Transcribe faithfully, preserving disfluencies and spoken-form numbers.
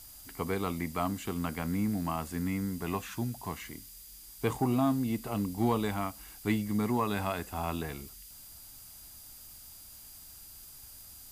התקבל על ליבם של נגנים ומאזינים בלא שום קושי, וכולם יתענגו עליה ויגמרו עליה את ההלל.